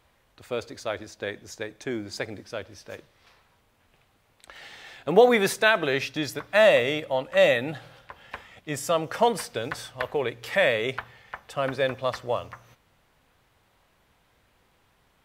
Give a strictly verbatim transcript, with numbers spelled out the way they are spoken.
The first excited state, the state two, the second excited state. And what we've established is that A on n is some constant, I'll call it k, times n plus one.